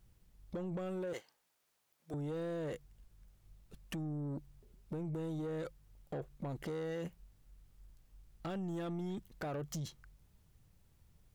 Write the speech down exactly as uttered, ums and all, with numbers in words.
Gbangban le boye tu gbengben ye okpanke aniami karoti